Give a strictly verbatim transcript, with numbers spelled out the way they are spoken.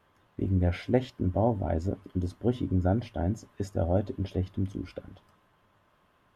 Wegen der schlechten Bauweise und des brüchigen Sandsteins ist er heute in schlechtem Zustand.